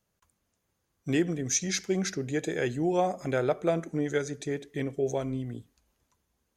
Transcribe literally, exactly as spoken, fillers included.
Neben dem Skispringen studierte er Jura an der Lappland-Universität in Rovaniemi.